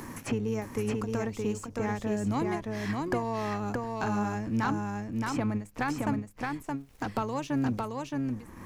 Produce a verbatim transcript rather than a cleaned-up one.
лет, и у которых есть пиар-номер, то, то а, нам, нам, всем иностранцам, всем иностранцам положен, положен